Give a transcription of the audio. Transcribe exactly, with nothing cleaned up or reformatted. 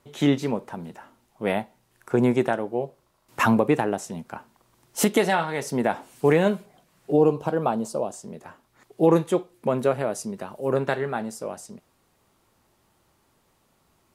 길지 못합니다. 왜? 근육이 다르고 방법이 달랐으니까. 쉽게 생각하겠습니다. 우리는 오른팔을 많이 써왔습니다. 오른쪽 먼저 해왔습니다. 오른다리를 많이 써왔습니다.